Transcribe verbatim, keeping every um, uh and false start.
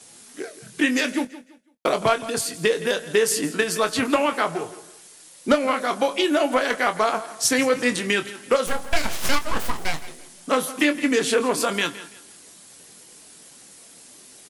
Primeiro que o trabalho desse, de, de, desse legislativo não acabou. Não acabou e não vai acabar sem o atendimento. Nós vamos mexer no orçamento. Nós temos que mexer no orçamento.